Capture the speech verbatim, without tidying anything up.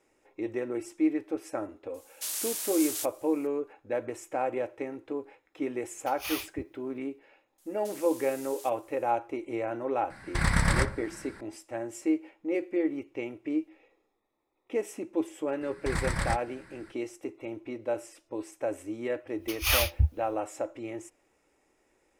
e do Espírito Santo. Tutto il popolo deve stare attento che le Sacre Scritture non vengano alterate e annullate, né per circostanze né per i tempi che si possono presentare in questi tempi d'apostasia predetta dalla sapienza.